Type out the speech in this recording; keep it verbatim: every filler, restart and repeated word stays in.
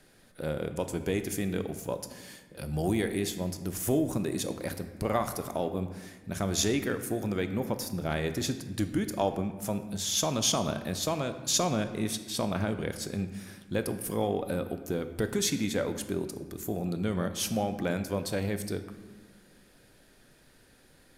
Uh, wat we beter vinden of wat uh, mooier is. Want de volgende is ook echt een prachtig album. En daar gaan we zeker volgende week nog wat van draaien. Het is het debuutalbum van Sanne Sanne. En Sanne, Sanne is Sanne Huybrechts. En let op vooral uh, op de percussie die zij ook speelt op het volgende nummer, Swampland. Want zij heeft de